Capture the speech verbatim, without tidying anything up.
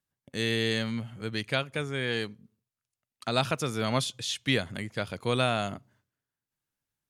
ובעיקר כזה, הלחץ הזה ממש השפיע, נגיד ככה, כל ה...